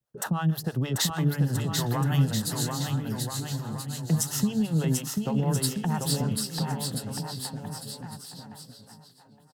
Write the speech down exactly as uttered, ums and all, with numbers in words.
times that we experience dryness, and seemingly the Lord's absence.